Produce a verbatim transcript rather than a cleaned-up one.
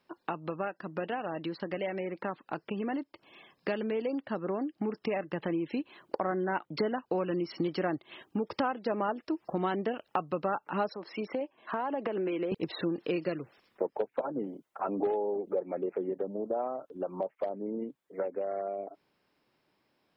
Abbabaa Kabbadaa raadiyoo sagalee Ameerikaaf akka himanitti galmeeleen kabroon murtee argatanii fi qorannaa jala oolanis ni jiran. Muktaar Jamaaltu Komaandar Abbabaa haasofsiisee haala galmeelee ibsuun eegalu. Tokkoffaan aangoo garmalee fayyadamuudha. Lammaffaan ragaa